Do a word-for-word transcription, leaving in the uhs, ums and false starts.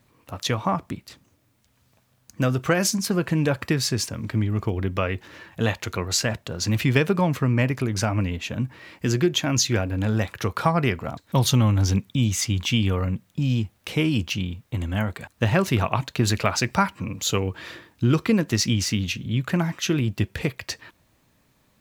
That's your heartbeat. Now, the presence of a conductive system can be recorded by electrical receptors, and if you've ever gone for a medical examination, there's a good chance you had an electrocardiogram, also known as an E C G or an E K G in America. The healthy heart gives a classic pattern, so looking at this E C G, you can actually depict